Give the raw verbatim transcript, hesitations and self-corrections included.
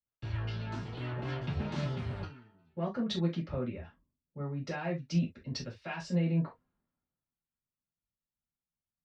Welcome to Wikipedia, where we dive deep into the fascinating